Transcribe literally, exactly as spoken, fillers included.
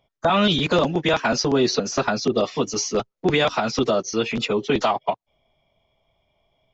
当一个目标函数为损失函数的负值时，目标函数的值寻求最大化。